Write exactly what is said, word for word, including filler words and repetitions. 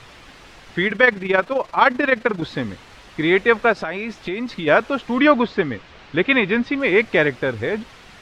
feedback दिया तो art director गुस्से में, क्रिएटिव का साइज चेंज किया तो स्टूडियो गुस्से में, लेकिन एजेंसी में एक कैरेक्टर है